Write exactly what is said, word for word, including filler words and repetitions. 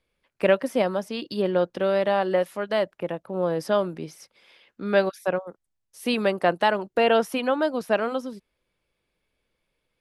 Creo que se llama así, y el otro era Left four Dead, que era como de zombies. Me gustaron, sí, me encantaron, pero sí no me gustaron los